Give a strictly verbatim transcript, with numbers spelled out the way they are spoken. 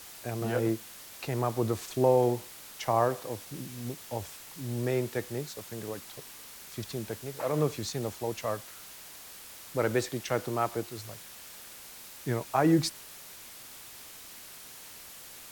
and yep. I came up with a flow chart of of main techniques. I think like fifteen techniques. I don't know if you've seen the flow chart, but I basically tried to map it as like, you know, are you